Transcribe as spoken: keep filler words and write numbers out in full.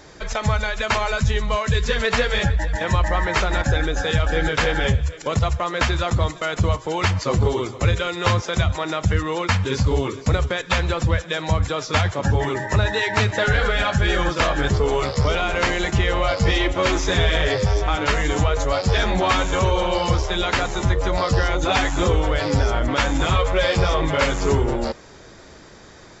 Someone like them all a dream about the Jimmy Jimmy. Them a promise and a tell me say you feel me, feel me. But a promise is a compared to a fool, so cool. But they don't know say that man a fi rule the school. When I pet them just wet them up just like a pool. When I dignitary way I fi use up my tool. But I don't really care what people say. I don't really watch what them want do. Still I got to stick to my girls like glue. And I man now play number two.